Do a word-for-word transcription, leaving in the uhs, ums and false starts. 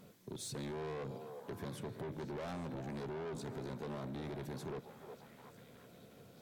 o senhor defensor Porco Eduardo, generoso, representando uma amiga defensora